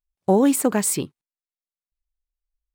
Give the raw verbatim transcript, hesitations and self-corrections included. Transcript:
大忙し。